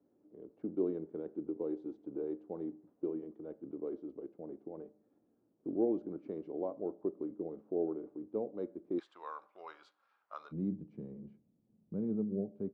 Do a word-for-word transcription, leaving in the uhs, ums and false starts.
You know, two billion connected devices today, twenty billion connected devices by twenty twenty. The world is going to change a lot more quickly going forward. And if we don't make the case to our employees on the need to change, many of them won't take